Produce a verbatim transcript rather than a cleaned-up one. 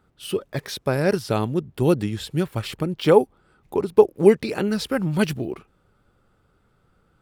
سُہ ایکسپایر زامُت دۄد یُس مےٚ وشفن چیوٚو کوٚرُس بہٕ الٹی اننس پیٹھ مجبور۔